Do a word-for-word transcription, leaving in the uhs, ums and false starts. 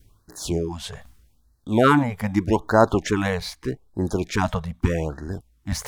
preziose, maniche di broccato celeste intrecciato di perle